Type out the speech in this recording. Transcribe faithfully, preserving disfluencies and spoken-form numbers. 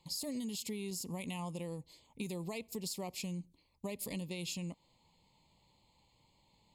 certain industries right now that are either ripe for disruption, ripe for innovation.